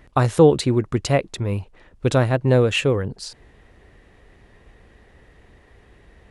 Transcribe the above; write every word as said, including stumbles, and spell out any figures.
I thought he would protect me, but I had no assurance.